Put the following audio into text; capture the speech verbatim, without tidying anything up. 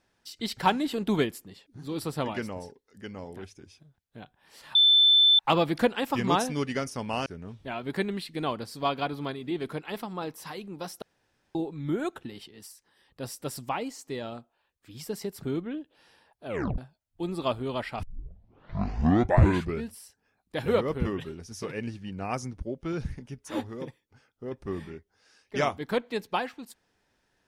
Ich, ich kann nicht und du willst nicht. So ist das ja meistens. Genau, genau, ja. richtig. Ja. Aber wir können einfach wir mal... Wir nutzen nur die ganz normale, ne? Ja, wir können nämlich, genau, das war gerade so meine Idee, wir können einfach mal zeigen, was da so möglich ist. Das, das weiß der, wie hieß das jetzt, Pöbel? Äh, unserer Hörerschaft. Hörpöbel. Der, der Hörpöbel. Hörpöbel. Das ist so ähnlich wie Nasenpropel, gibt's auch Hör, Hörpöbel. Genau, ja. Wir könnten jetzt beispielsweise